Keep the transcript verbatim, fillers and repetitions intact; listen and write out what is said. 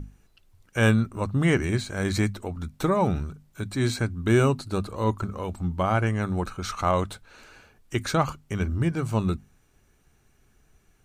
En wat meer is, hij zit op de troon. Het is het beeld dat ook in Openbaringen wordt geschouwd. Ik zag in het midden van de